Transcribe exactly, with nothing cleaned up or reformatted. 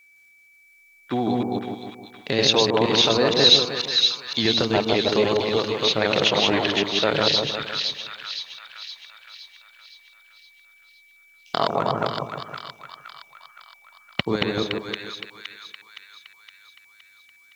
Tú eso lo sabes y yo también quiero todo, sabes que somos ¿sabes? Ah, bueno, no, no, no. Pues...